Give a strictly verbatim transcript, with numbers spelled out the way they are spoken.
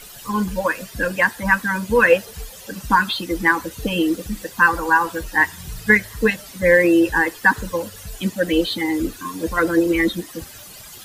own voice. So yes, they have their own voice, but the song sheet is now the same because the cloud allows us that very quick, very uh, accessible information um, with our learning management system.